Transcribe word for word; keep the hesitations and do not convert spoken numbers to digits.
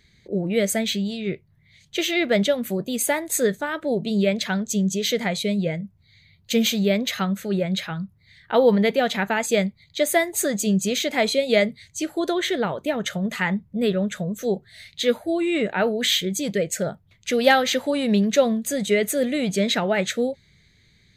五月三十一日，这是日本政府第三次发布并延长紧急事态宣言，真是延长复延长。而我们的调查发现，这三次紧急事态宣言几乎都是老调重弹，内容重复，只呼吁而无实际对策，主要是呼吁民众自觉自律，减少外出。